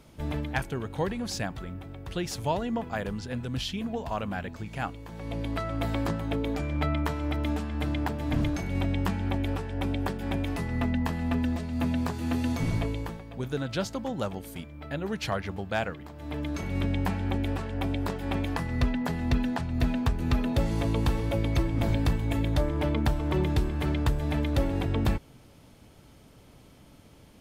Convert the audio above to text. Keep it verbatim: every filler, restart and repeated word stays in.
After recording of sampling, place volume of items and the machine will automatically count. With an adjustable level feet and a rechargeable battery.